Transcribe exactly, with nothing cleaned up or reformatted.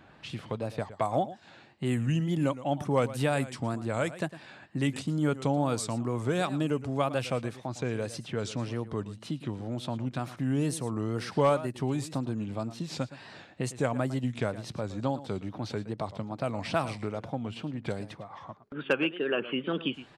chiffre d'affaires par an et huit mille emplois directs ou indirects. Les clignotants semblent au vert, mais le pouvoir d'achat des Français et la situation géopolitique vont sans doute influer sur le choix des touristes en deux mille vingt-six. Esther Maillet-Lucas, vice-présidente du conseil départemental en charge de la promotion du territoire. Vous savez que la saison qui